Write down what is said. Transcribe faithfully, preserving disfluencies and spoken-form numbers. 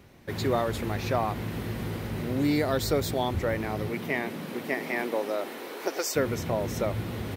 like two hours from my shop. We are so swamped right now that we can't we can't handle the the service calls. So